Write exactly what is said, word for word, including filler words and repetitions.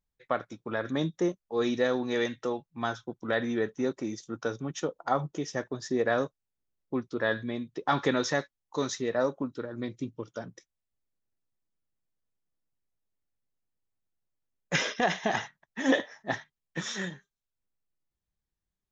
particularmente o ir a un evento más popular y divertido que disfrutas mucho, aunque sea considerado culturalmente, aunque no sea considerado culturalmente importante?